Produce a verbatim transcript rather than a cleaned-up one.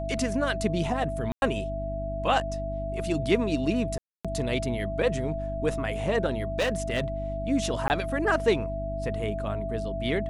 It is not to be had for money. But if you'll give me leave to sleep tonight in your bedroom with my head on your bedstead, you shall have it for nothing, said Hacon Grizzlebeard.